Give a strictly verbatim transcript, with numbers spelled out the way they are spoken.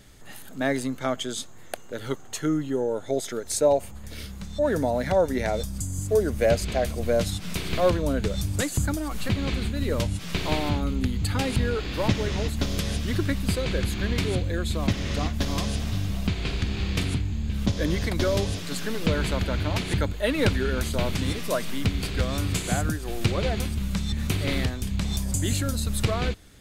magazine pouches that hook to your holster itself, or your MOLLE, however you have it, or your vest, tactical vest, however you want to do it. Thanks for coming out and checking out this video on the Tigear Dropweight holster. You can pick this up at screaming eagle airsoft dot com. And you can go to screaming eagle airsoft dot com, pick up any of your airsoft needs like B Bs, guns, batteries, or whatever. And be sure to subscribe.